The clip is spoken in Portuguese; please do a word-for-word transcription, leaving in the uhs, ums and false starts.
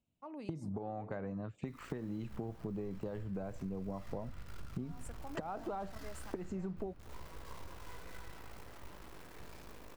Falo Que isso. bom, Karina. Fico feliz por poder te ajudar assim de alguma forma. E Nossa, como é caso bom ache que conversar. precise um pouco